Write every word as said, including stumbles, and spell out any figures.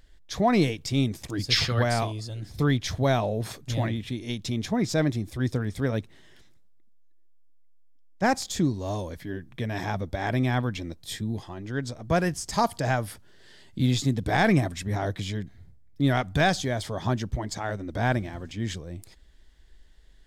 twenty eighteen, three twelve, three twelve, twenty eighteen, twenty seventeen, three thirty-three. Like, that's too low if you're going to have a batting average in the two hundreds. But it's tough to have, you just need the batting average to be higher because you're, you know, at best you ask for one hundred points higher than the batting average usually.